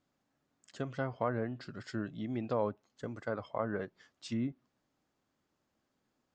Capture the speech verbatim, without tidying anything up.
柬埔寨华人指的是移民到柬埔寨的华人，即